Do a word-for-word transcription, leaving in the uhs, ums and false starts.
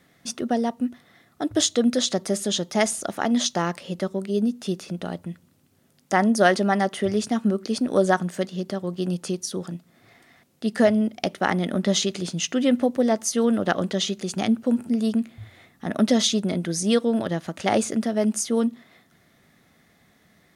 nicht überlappen und bestimmte statistische Tests auf eine starke Heterogenität hindeuten. Dann sollte man natürlich nach möglichen Ursachen für die Heterogenität suchen. Die können etwa an den unterschiedlichen Studienpopulationen oder unterschiedlichen Endpunkten liegen, an Unterschieden in Dosierung oder Vergleichsintervention.